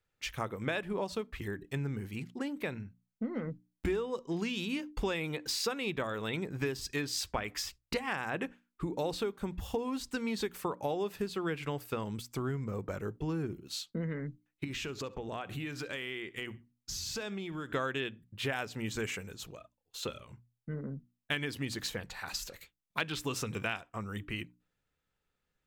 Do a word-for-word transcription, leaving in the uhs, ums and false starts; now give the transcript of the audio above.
Chicago Med, who also appeared in the movie Lincoln. Hmm. Bill Lee playing Sonny Darling. This is Spike's dad, who also composed the music for all of his original films through Mo Better Blues. Mm-hmm. He shows up a lot. He is a, a semi-regarded jazz musician as well. So, mm-hmm. and his music's fantastic. I just listened to that on repeat.